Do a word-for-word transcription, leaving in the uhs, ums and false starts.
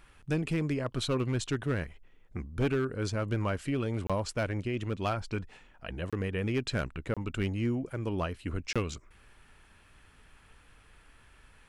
Then came the episode of Mister Grey, and bitter as have been my feelings whilst that engagement lasted, I never made any attempt to come between you and the life you had chosen.